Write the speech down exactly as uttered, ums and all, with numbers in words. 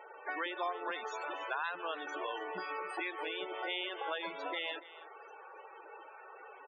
Great long race, nine running slow. Did maintain place, can